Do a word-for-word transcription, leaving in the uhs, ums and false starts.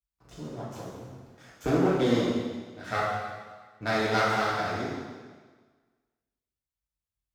ที่เหมาะสมซื้อรถดีนะครับในราคาไหน